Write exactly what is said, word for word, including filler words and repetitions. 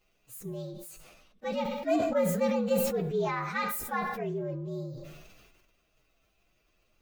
mates. But if Flint was living, this would be a hot spot for you and me.